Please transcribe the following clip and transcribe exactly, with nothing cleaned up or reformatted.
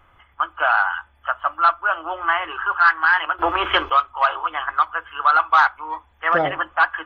มันก็กับสำหรับเรื่องวงในหรือคือผ่านมาเนี่ยมันบ่มีเส้นตอนก่อยว่าอย่างนั้นเนาะก็ถือว่าลำบากอยู่แต่ว่าจะได้มันตัดคือ